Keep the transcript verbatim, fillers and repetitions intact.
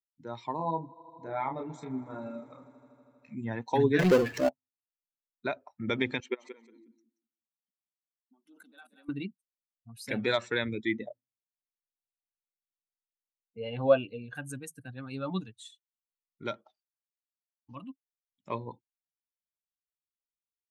ده حرام، ده عمل موسم يعني قوي جدا. لا مبابي كانش بيلعب في ريال مدريد. كان بيلعب في ريال مدريد؟ كان بيلعب في ريال مدريد يعني يعني هو اللي خد ذا بيست كان يبقى مودريتش. لا برضه اه